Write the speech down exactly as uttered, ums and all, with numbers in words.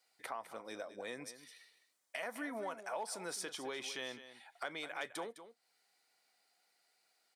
confidently that wins. Everyone else in this situation, I mean, I don't